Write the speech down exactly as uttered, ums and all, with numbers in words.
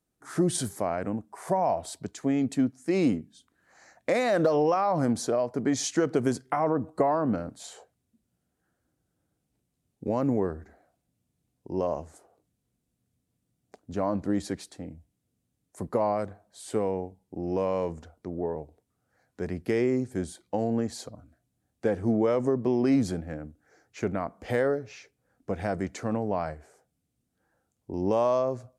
crucified on the cross between two thieves, and allow himself to be stripped of his outer garments. One word, love. John three sixteen. For God so loved the world that he gave his only Son, that whoever believes in him should not perish, but have eternal life. Love